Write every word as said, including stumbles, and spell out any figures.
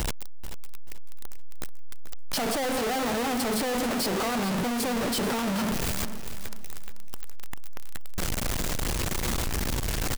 trò chơi thì đây là là trò chơi cho bọn trẻ con này, không chơi bọn trẻ con này.